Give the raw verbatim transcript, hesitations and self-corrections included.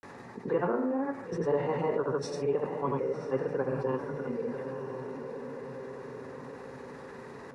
The governor is the head of the state appointed by the president of India.